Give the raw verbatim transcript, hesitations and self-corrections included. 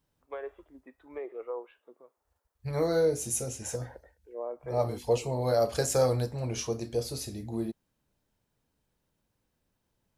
Maléfique, il était tout maigre, genre, ou je sais pas quoi. Ouais, c'est ça, c'est ça. Je me rappelle. Ah, mais franchement, ouais. Après ça, honnêtement, le choix des persos, c'est les goûts et les...